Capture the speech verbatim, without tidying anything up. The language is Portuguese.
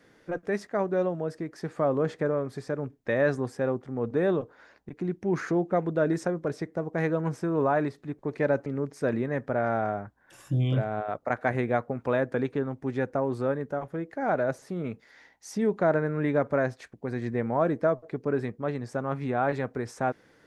Até esse carro do Elon Musk aí que você falou, acho que era, não sei se era um Tesla ou se era outro modelo, e que ele puxou o cabo dali, sabe? Parecia que tava carregando um celular. Ele explicou que era minutos ali, né? Pra, Sim. pra, pra carregar completo ali, que ele não podia estar usando e tal. Eu falei, cara, assim, se o cara, né, não liga pra essa tipo, coisa de demora e tal, porque, por exemplo, imagina, você tá numa viagem apressada.